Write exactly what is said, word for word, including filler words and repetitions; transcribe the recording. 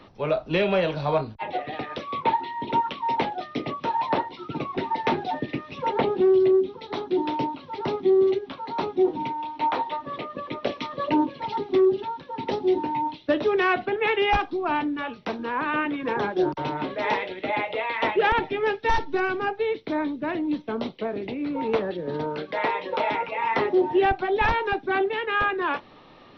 wala leo ma yalka haban تجونا في الميديا كوانا الفنان نادا يا كمن تقدم بيك كان قني سمفردي يا بلانا سلمنا